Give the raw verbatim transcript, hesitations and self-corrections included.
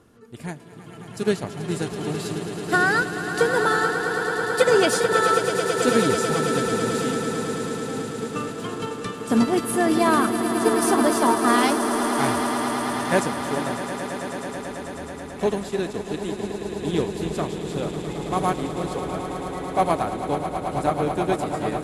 你看，这对小兄弟在偷东西。啊，真的吗？这个也是，这个也是他们在偷东西。怎么会这样？这么小的小孩。哎，该怎么说呢？偷东西的九岁弟弟已有经上手册，妈妈离婚手了，爸爸打零工，负责和哥哥姐姐